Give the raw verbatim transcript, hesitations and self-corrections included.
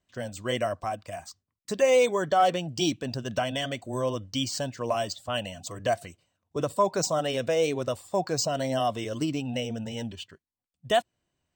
Transradar Podcast. Today we're diving deep into the dynamic world of decentralized finance, or DeFi, with a focus on A of A, with a focus on Aavi, a leading name in the industry. DeFi